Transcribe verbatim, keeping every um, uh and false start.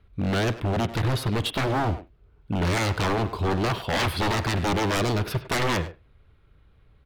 میں پوری طرح سمجھتا ہوں نیا اکاؤنٹ کھولنا خوف زدہ کر دینے والا لگ سکتا ہے۔